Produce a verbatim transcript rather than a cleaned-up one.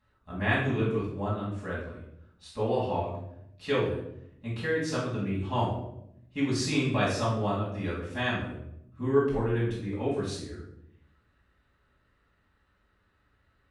A man who lived with one unfriendly stole a hog, killed it, and carried some of the meat home. He was seen by someone of the other family, who reported him to the overseer.